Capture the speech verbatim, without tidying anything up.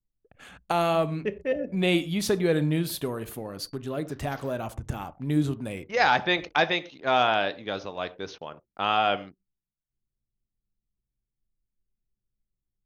Um, Nate, you said you had a news story for us. Would you like to tackle that off the top? News with Nate. Yeah, I think I think uh, you guys will like this one. Um,